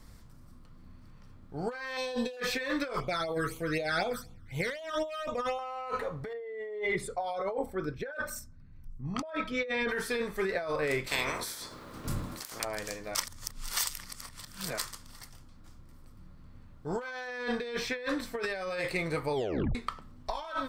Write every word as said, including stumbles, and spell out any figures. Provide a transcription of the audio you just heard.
Renditions of Bowers for the Avs. Hellebuyck base auto for the Jets. Mikey Anderson for the L A Kings. nine ninety-nine. No. Renditions for the L A Kings of Valois.